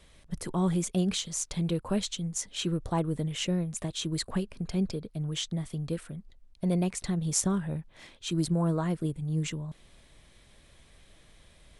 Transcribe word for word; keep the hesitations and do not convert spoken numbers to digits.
But to all his anxious, tender questions, she replied with an assurance that she was quite contented and wished nothing different. And the next time he saw her, she was more lively than usual.